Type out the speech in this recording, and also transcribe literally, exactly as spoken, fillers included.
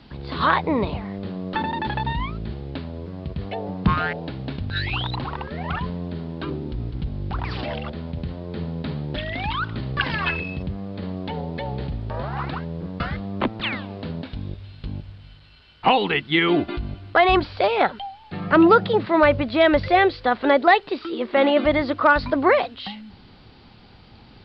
It's hot in there. Hold it, you! My name's Sam. I'm looking for my Pajama Sam stuff, and I'd like to see if any of it is across the bridge.